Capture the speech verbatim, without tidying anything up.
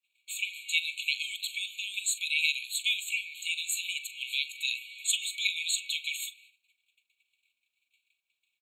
Framtiden kan utbilda och inspirera såväl framtidens elitmålvakter som spelare som tycker